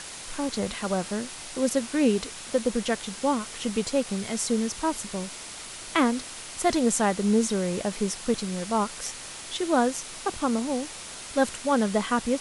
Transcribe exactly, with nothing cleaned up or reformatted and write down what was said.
Parted, however, it was agreed that the projected walk should be taken as soon as possible, and, setting aside the misery of his quitting their box, she was, upon the whole, left one of the happiest